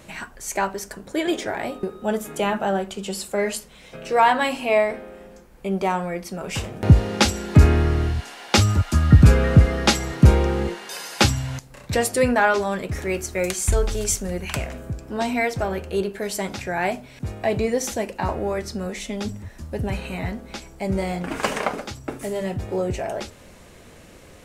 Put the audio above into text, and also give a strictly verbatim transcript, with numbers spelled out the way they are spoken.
scalp is completely dry. When it's damp, I like to just first dry my hair in downwards motion. Just doing that alone, it creates very silky, smooth hair. My hair is about like eighty percent dry. I do this like outwards motion with my hand, and then and then I blow dry like